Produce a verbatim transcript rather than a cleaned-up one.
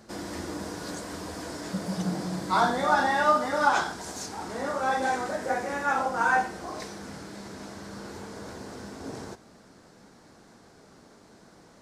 À, nếu mà nếu nếu mà nếu đây đây một cái chặt cái nào không phải.